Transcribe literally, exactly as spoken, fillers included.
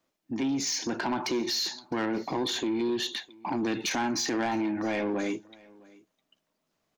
These locomotives were also used on the Trans-Iranian Railway.